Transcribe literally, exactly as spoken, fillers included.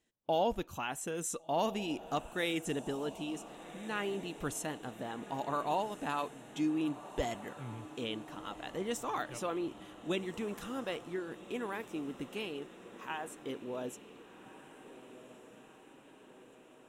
all the classes, all the upgrades and abilities, ninety percent of them are all about doing better mm. in combat. They just are. Yep. So, I mean, when you're doing combat, you're interacting with the game as it was